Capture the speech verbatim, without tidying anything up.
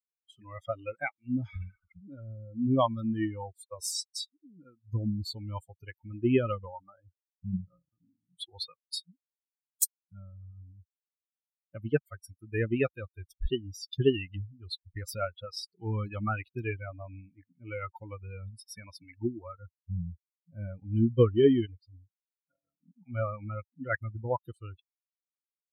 för några fällor än. Uh, nu använder jag oftast de som jag har fått rekommenderade av mig. Mm. Uh, så sätt. Uh, jag vet faktiskt inte. Det jag vet är att det är ett priskrig just på P C R-test. Och jag märkte det redan, eller jag kollade senast som igår. Mm. Uh, och nu börjar ju liksom, om jag, om jag räknar tillbaka för